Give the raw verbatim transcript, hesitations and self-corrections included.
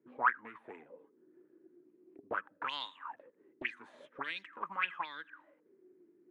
heart may fail. But God is the strength of my heart